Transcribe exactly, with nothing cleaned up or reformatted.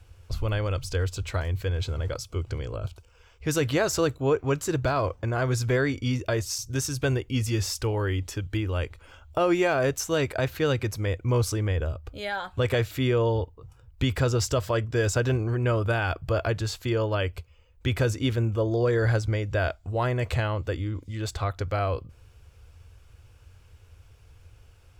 when I went upstairs to try and finish, and then I got spooked and we left. He was like, yeah, so like, what what's it about? And I was very easy. I, this has been the easiest story to be like, oh yeah, it's like, I feel like it's made, mostly made up. Yeah. Like I feel because of stuff like this, I didn't know that, but I just feel like because even the lawyer has made that wine account that you, you just talked about,